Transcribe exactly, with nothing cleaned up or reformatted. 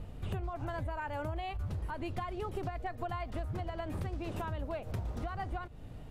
Mode में नजर आ रहे हैं। उन्होंने अधिकारियों की बैठक बुलाई जिसमें ललन सिंह भी शामिल हुए। ज्यादा जान